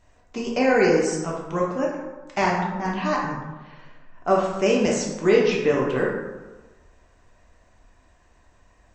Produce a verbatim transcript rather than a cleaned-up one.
The areas of Brooklyn and Manhattan, a famous bridge builder,